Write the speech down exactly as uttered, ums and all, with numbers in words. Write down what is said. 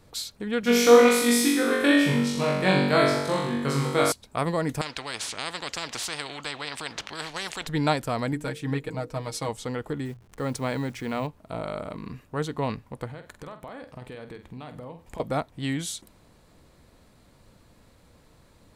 If you're just showing us these secret locations, like again, guys, I told you, because I'm the best. I haven't got any time to waste. I haven't got time to sit here all day waiting for it to, waiting for it to be nighttime. I need to actually make it nighttime myself. So I'm gonna quickly go into my inventory now. Um, where's it gone? What the heck? Did I buy it? Okay, I did. Night bell. Pop that. Use.